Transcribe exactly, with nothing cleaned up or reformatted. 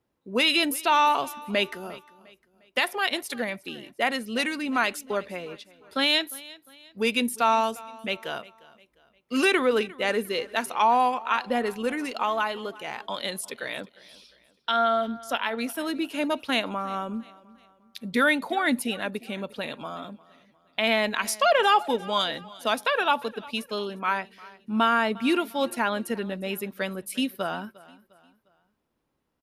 wig installs, makeup. That's my Instagram feed. That is literally my explore page. Plants, wig installs, makeup. Literally, that is it. That's all. I, that is literally all I look at on Instagram. Um, so I recently became a plant mom. During quarantine, I became a plant mom. And I started off with one. So I started off with the peace lily, my, my beautiful, talented, and amazing friend, Latifah.